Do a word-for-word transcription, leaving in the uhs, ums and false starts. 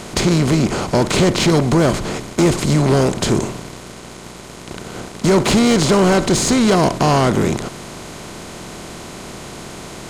T V or catch your breath if you want to. Your kids don't have to see y'all arguing.